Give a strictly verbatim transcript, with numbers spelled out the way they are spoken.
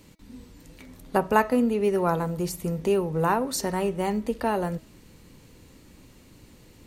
La placa individual amb distintiu blau serà idèntica a l'anterior.